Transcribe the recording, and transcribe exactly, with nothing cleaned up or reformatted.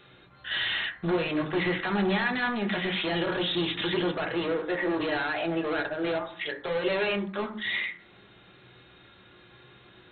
Bueno, pues esta mañana, mientras se hacían los registros y los barridos de seguridad en el lugar donde íbamos a hacer todo el evento,